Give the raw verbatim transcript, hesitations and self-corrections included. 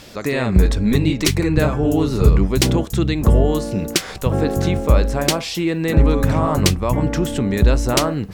sagt er mit Mini-Dick in der Hose. Du willst hoch zu den Großen, doch fällst tiefer als Heihachi in den Vulkan. Und warum tust du mir das an?